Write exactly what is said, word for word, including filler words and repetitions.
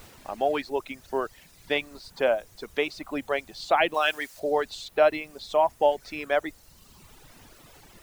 I'm always looking for things to, to basically bring to sideline reports, studying the softball team, everything.